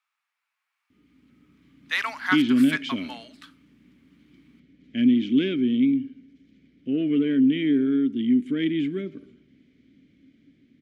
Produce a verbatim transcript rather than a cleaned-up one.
They don't have he's to fit exile. a mold. And he's living over there near the Euphrates River.